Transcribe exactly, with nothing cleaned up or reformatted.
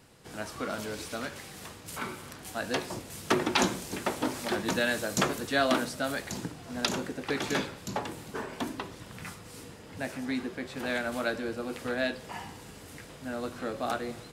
and I just put it under her stomach, like this. What I do then is I put the gel on her stomach, and then I look at the picture, and I can read the picture there, and then what I do is I look for her head, and then I look for her body.